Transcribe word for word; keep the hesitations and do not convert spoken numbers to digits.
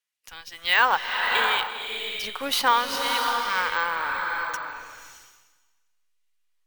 C'est ingénieur et du coup changer un un